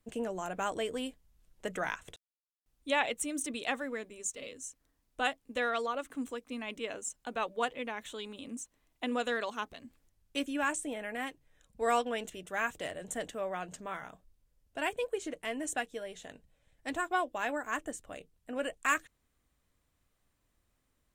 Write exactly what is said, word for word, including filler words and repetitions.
thinking a lot about lately, the draft. Yeah, it seems to be everywhere these days. But there are a lot of conflicting ideas about what it actually means and whether it'll happen. If you ask the internet, we're all going to be drafted and sent to Iran tomorrow. But I think we should end the speculation and talk about why we're at this point and what it actually